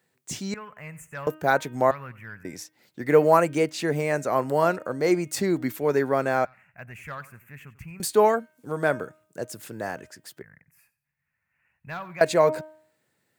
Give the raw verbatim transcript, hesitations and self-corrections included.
teal and stealth Patrick Marleau jerseys. You're going to want to get your hands on one or maybe two before they run out at the Sharks official team store. Remember, that's a Fanatics experience. Now we got y'all